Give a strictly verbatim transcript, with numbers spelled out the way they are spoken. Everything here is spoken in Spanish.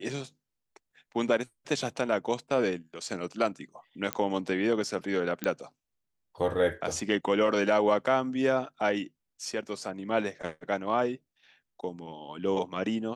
Eso es, Punta del Este ya está en la costa del Océano Atlántico. No es como Montevideo, que es el Río de la Plata. Correcto. Así que el color del agua cambia. Hay ciertos animales que acá no hay, como lobos marinos,